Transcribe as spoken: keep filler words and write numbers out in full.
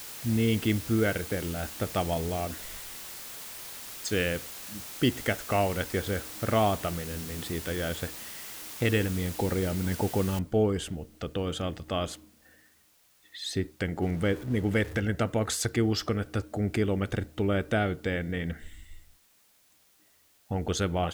niinkin pyöritellä, että tavallaan se pitkät kaudet ja se raataminen, niin siitä jäi se hedelmien korjaaminen kokonaan pois, mutta toisaalta taas sitten kun vet, niin kuin Vettelin tapauksessakin uskon, että kun kilometrit tulee täyteen, niin onko se vaan